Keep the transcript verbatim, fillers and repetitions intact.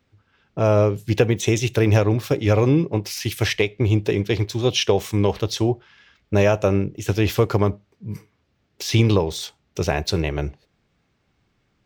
äh, Vitamin C sich drin herum verirren und sich verstecken hinter irgendwelchen Zusatzstoffen noch dazu, naja, dann ist natürlich vollkommen sinnlos, das einzunehmen.